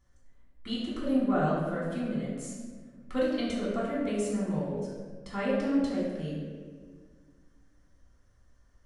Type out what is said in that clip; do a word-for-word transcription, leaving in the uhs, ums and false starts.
Beat the pudding well for a few minutes. Put it into a buttered basin or mold. Tie it down tightly.